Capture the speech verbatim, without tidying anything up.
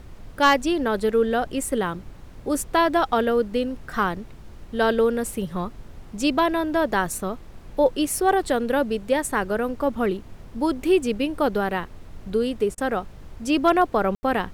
କାଜୀ ନଜରୁଲ ଇସଲାମ, ଉସ୍ତାଦ ଅଲଉଦ୍ଦିନ ଖାନ, ଲଲୋନ ସିଂହ, ଜୀବାନନ୍ଦ ଦାସ ଓ ଈଶ୍ୱରଚନ୍ଦ୍ର ବିଦ୍ୟାସାଗରଙ୍କ ଭଳି ବୁଦ୍ଧିଜୀବୀଙ୍କ ଦ୍ୱାରା ଦୁଇ ଦେଶର ଜୀବନ ପରମ୍ପରା